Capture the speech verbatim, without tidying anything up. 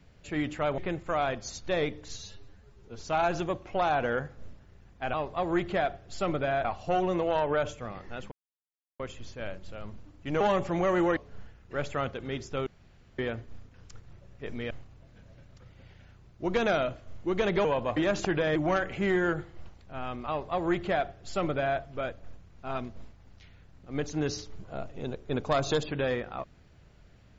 Make sure you try chicken fried steaks the size of a platter. And I'll, I'll recap some of that. A hole-in-the-wall restaurant. That's what she said. So, you know, on from where we were, restaurant that meets those area, hit me up. We're gonna we're gonna go over. Yesterday we weren't here. Um, I'll, I'll recap some of that, but um, I mentioned this uh, in a, in a class yesterday. I